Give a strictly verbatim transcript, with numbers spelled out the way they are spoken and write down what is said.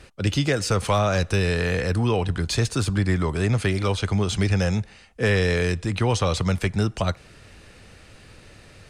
Og det gik altså fra, at, øh, at udover det blev testet, så blev det lukket ind og fik ikke lov til at komme ud og smitte hinanden. Øh, det gjorde så også, at man fik nedbragt